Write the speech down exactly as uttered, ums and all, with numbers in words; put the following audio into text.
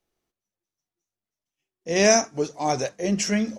Air was either entering